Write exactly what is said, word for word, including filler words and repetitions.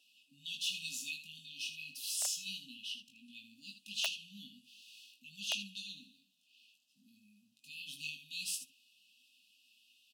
не через это уезжают все наши проблемы. Вот почему он очень долго, каждый месяц